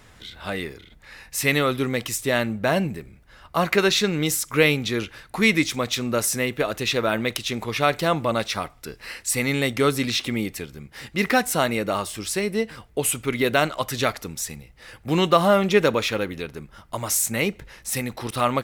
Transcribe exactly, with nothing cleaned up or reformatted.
Hayır, seni öldürmek isteyen bendim. Arkadaşın Miss Granger, Quidditch maçında Snape'i ateşe vermek için koşarken bana çarptı. Seninle göz ilişkimi yitirdim. Birkaç saniye daha sürseydi o süpürgeden atacaktım seni. Bunu daha önce de başarabilirdim. Ama Snape seni kurtarmak